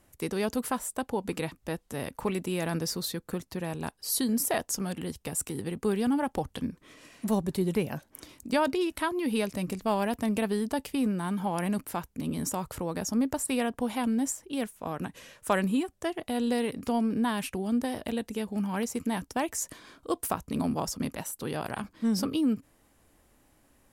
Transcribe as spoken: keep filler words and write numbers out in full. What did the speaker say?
viktigt och jag tog fasta på begreppet eh, kolliderande sociokulturella synsätt som Ulrika skriver i början av rapporten. Vad betyder det? Ja, det kan ju helt enkelt vara att den gravida kvinnan har en uppfattning i en sakfråga som är baserad på hennes erfarenheter eller de närstående eller det hon har i sitt nätverks uppfattning om vad som är bäst att göra. Mm. Som inte